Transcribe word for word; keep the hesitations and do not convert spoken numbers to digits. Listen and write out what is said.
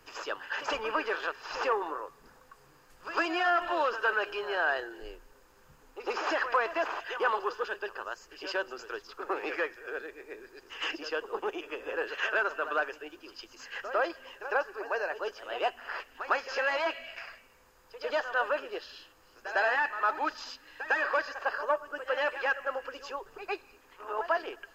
Всем. Все не выдержат, все умрут. Вы необузданно гениальны. Из всех поэтесс я могу слушать только вас. Еще одну строчку. Еще одну. Радостно, благостно, идите учитесь. Стой. Здравствуй, мой дорогой человек. Мой человек. Чудесно выглядишь. Здоровяк, могуч. Так и хочется хлопнуть по необъятному плечу. Вы упали?